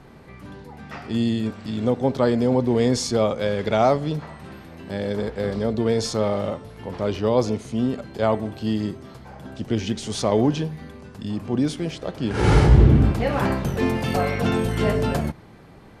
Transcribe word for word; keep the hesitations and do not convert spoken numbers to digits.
e, e não contrair nenhuma doença é, grave, é, é, nenhuma doença contagiosa, enfim, é algo que, que prejudica a sua saúde e por isso que a gente está aqui. Relaxa.